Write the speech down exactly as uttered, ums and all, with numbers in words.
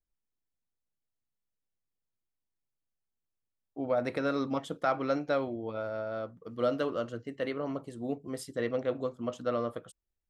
وبعد كده الماتش بتاع بولندا و بولندا والارجنتين تقريبا هم كسبوه، ميسي تقريبا جاب جول في الماتش ده لو انا فاكر.